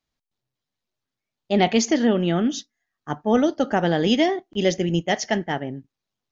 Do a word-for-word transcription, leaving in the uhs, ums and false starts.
En aquestes reunions, Apol·lo tocava la lira i les divinitats cantaven.